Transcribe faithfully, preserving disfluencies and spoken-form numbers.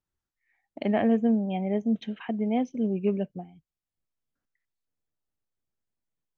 لا لازم، يعني لازم تشوف حد نازل ويجيب لك معاه.